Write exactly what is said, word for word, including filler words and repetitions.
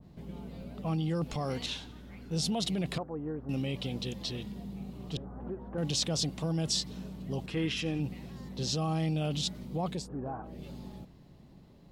on your part. This must have been a couple of years in the making to, to, to start discussing permits, location, design. Uh, just walk us through that.